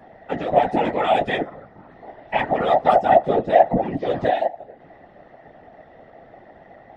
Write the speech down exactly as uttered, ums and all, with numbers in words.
যোগাযোগ করা হয়েছে, এখনো কাজ চলছে, খুন চলছে।